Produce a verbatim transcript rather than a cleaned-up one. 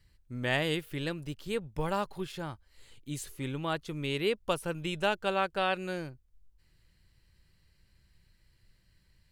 में एह् फिल्म दिक्खियै बड़ा खुश आं। इस फिल्मा च मेरे पसंदीदा कलाकार न।